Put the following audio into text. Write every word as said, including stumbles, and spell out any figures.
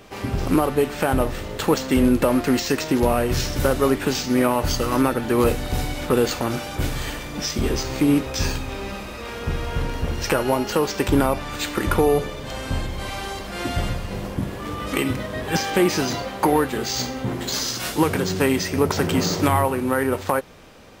I'm not a big fan of twisting thumb three sixty wise. That really pisses me off, so I'm not going to do it for this one. Let's see his feet. He's got one toe sticking up, which is pretty cool. I mean, his face is gorgeous. Just look at his face. He looks like he's snarling, ready to fight.